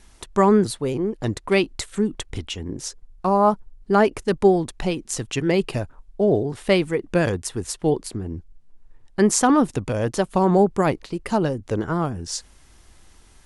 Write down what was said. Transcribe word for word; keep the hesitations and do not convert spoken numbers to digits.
bronzewing and great fruit pigeons are, like the bald pates of Jamaica, all favourite birds with sportsmen, and some of the birds are far more brightly coloured than ours.